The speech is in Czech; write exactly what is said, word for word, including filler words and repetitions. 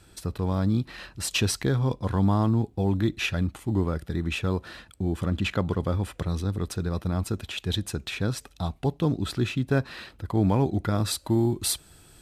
Statování z českého románu Olgy Scheinpflugové, který vyšel u Františka Borového v Praze v roce devatenáct set čtyřicet šest, a potom uslyšíte takovou malou ukázku z